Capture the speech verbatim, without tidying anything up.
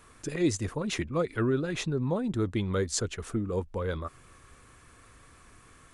Dazed if I should like a relation of mine to have been made such a fool of by a man.